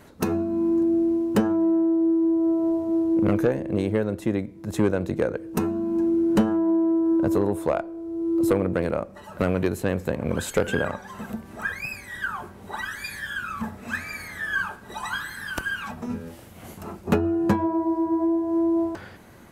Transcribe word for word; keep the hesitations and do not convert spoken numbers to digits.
Okay, and you hear them two, the two of them together. That's a little flat, so I'm going to bring it up. And I'm going to do the same thing. I'm going to stretch it out.